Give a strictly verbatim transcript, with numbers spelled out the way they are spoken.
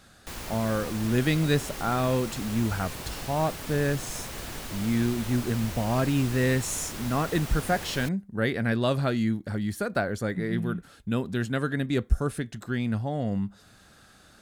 are living this out. You have taught this. You you embody this, not in perfection, right? And I love how you how you said that. It's like, mm-hmm. hey, we're no, there's never going to be a perfect green home.